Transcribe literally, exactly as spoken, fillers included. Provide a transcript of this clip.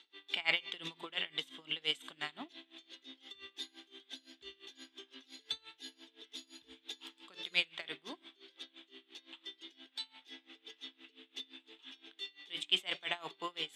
Carrot తురుము కూడా రెండు స్పూన్లు వేసుకున్నాను. కొత్తిమీర తరుగు, రుచికి సరిపడా ఉప్పు వేసుకున్నాను.